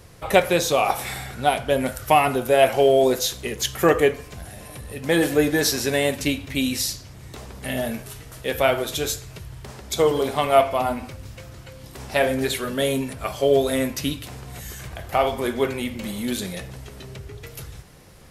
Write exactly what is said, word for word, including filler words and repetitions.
Cut this off. Not been fond of that hole. It's it's crooked. Admittedly, this is an antique piece, and if I was just totally hung up on having this remain a whole antique, I probably wouldn't even be using it.